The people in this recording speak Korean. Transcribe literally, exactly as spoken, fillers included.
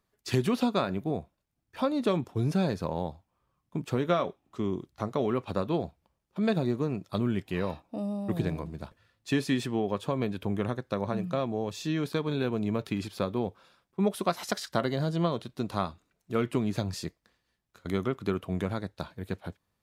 제조사가 아니고 편의점 본사에서 그럼 저희가 그 단가 올려받아도 판매 가격은 안 올릴게요. 오. 이렇게 된 겁니다. 지에스 이십오가 처음에 이제 동결을 하겠다고 하니까 음. 뭐 씨유, 세븐일레븐, 이마트 이십사도 품목수가 살짝씩 다르긴 하지만 어쨌든 다 열 종 이상씩 가격을 그대로 동결하겠다 이렇게 발